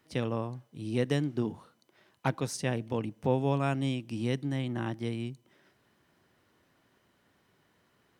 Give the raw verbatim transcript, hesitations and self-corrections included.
telo, jeden duch, ako ste aj boli povolaní k jednej nádeji.